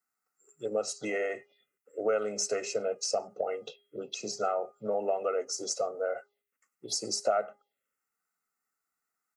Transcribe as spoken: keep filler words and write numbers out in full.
there must be a whaling station at some point, which is now no longer exist on there. If you start